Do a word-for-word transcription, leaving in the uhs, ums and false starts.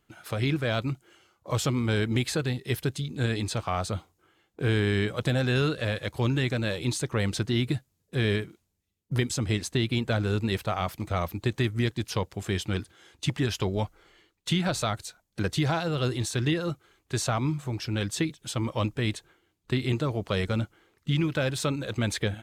for hele verden, og som øh, mixer det efter dine øh, interesser. Øh, og den er lavet af, af grundlæggerne af Instagram, så det er ikke øh, hvem som helst. Det er ikke en, der har lavet den efter aftenkaffen. Det, det er virkelig topprofessionelt. De bliver store. De har sagt, eller de har allerede installeret det samme funktionalitet som OnBait. Det ændrer rubrikkerne. Lige nu der er det sådan, at man skal